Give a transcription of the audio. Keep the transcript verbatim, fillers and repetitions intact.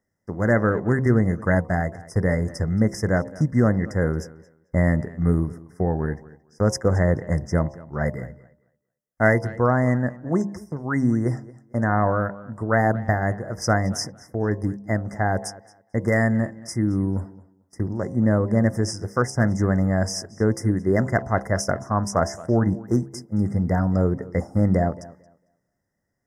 So whatever, we're doing a grab bag today to mix it up, keep you on your toes, and move forward. So let's go ahead and jump right in. All right, Brian, week three in our grab bag of science for the MCAT. Again, to to let you know, again, if this is the first time joining us, go to the M cat podcast dot com slash forty-eight, and you can download the handout.